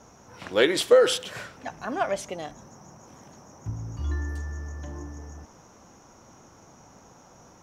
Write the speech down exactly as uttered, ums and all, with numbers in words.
Ladies first. No, I'm not risking it.